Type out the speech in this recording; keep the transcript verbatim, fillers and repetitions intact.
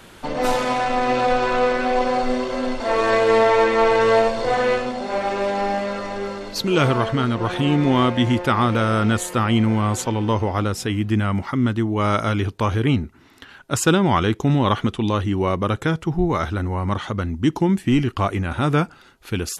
بسم الله الرحمن الرحيم، وبه تعالى نستعين، وصلى الله على سيدنا محمد وآله الطاهرين. السلام عليكم ورحمة الله وبركاته، وأهلا ومرحبا بكم في لقائنا هذا فلسطين